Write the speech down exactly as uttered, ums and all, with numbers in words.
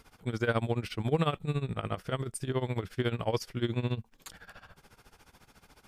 sehr harmonische Monaten in einer Fernbeziehung mit vielen Ausflügen.